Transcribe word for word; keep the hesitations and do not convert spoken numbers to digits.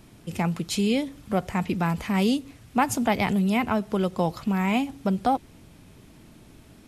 កម្ពុជារដ្ឋាភិបាលថៃបានសម្រេចអនុញ្ញាតឲ្យពលករខ្មែរបន្ត